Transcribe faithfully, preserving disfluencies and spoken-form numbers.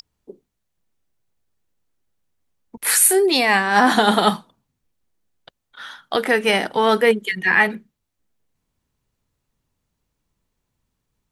不是鸟。OK OK，我跟你讲答案。